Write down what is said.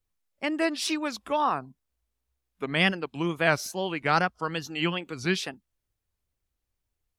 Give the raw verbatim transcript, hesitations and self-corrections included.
And then she was gone. The man in the blue vest slowly got up from his kneeling position.